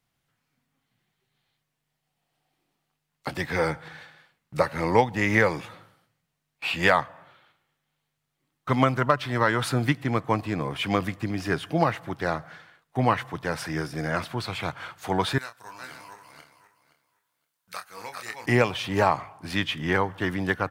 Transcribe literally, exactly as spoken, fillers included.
Adică, dacă în loc de el și ea, când mă întreba cineva, eu sunt victimă continuă și mă victimizez, cum aș putea, cum aș putea să ies din ea? Am spus așa, folosirea pronumelor. Dacă în loc de el și ea zici, eu te-ai vindecat